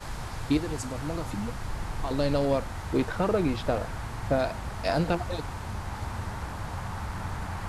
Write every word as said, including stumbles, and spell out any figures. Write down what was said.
يدرس برمجه فيه، الله ينور، ويتخرج يشتغل. فانت رايك؟